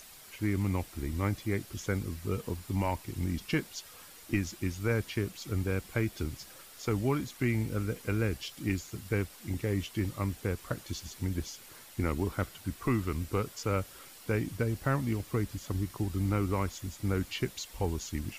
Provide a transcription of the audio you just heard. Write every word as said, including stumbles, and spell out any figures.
actually a monopoly. ninety-eight percent of the of the market in these chips is is their chips and their patents. So what it's being alle alleged is that they've engaged in unfair practices. I mean, this, you know, will have to be proven, but uh, they they apparently operated something called a no license, no chips policy, which